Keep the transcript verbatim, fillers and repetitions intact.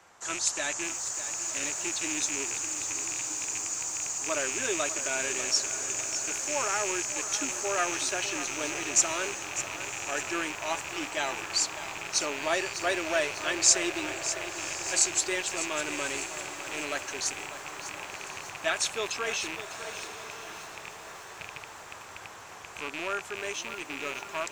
becomes stagnant and it continues moving. What I really like about it is the four hours, the two four-hour sessions when it is on are during off-peak hours. So right, right away, I'm saving a substantial amount of money in electricity. That's filtration. For more information, you can go to carp